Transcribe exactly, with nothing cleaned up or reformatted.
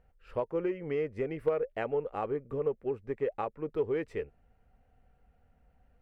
সকলেই মেয়ে জেনিফার এমন আবেগঘন পোস্ট দেখে আপ্লুত হয়েছেন।